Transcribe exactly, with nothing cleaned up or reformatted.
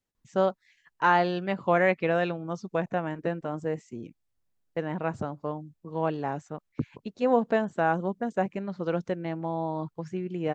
Hizo al mejor arquero del mundo supuestamente, entonces sí, tenés razón, fue un golazo. ¿Y qué vos pensás? ¿Vos pensás que nosotros tenemos posibilidad